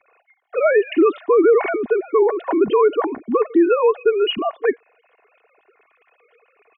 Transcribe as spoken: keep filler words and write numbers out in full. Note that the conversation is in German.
Drei Schlussfolgerungen sind für uns von Bedeutung, was diese aus dem Mischmasch weg